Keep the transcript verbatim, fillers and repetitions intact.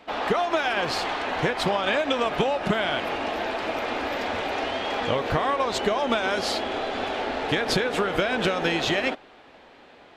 Gomez hits one into the bullpen. So Carlos Gomez gets his revenge on these Yankees.